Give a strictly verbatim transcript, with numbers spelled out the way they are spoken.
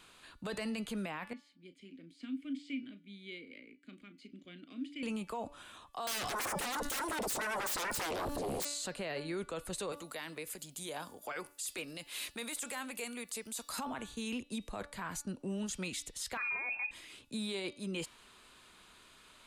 hvordan den kan mærkes. Vi har talt om samfundssind, og vi kom frem til den grønne omstilling i går. Og så kan jeg i øvrigt godt forstå, at du gerne vil, fordi de er røvspændende. Men hvis du gerne vil genlytte til dem, så kommer det hele i podcasten Ugens Mest Skam i, i næste